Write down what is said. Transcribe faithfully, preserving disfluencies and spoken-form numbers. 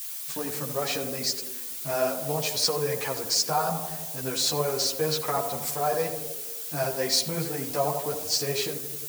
from Russia-leased uh, launch facility in Kazakhstan in their Soyuz spacecraft on Friday. Uh, they smoothly docked with the station